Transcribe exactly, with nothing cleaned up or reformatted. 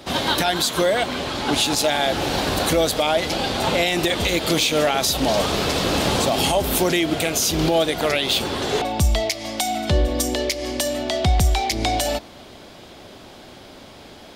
Times Square, which is uh, close by, and the Eco Shiraz Mall. So hopefully we can see more decoration.